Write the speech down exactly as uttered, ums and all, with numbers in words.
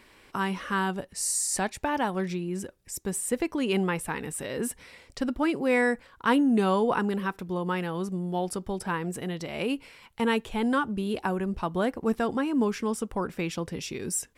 I have such bad allergies, specifically in my sinuses, to the point where I know I'm going to have to blow my nose multiple times in a day, and I cannot be out in public without my emotional support facial tissues.